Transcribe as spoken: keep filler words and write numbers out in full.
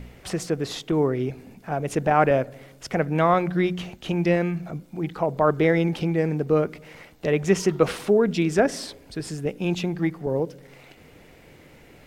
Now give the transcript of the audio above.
of the story. Um, it's about a it's kind of non-Greek kingdom, we'd call barbarian kingdom in the book, that existed before Jesus. So this is the ancient Greek world.